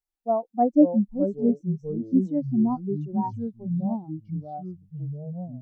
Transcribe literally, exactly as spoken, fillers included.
Well, by taking posters, this year cannot reach your ass before tomorrow.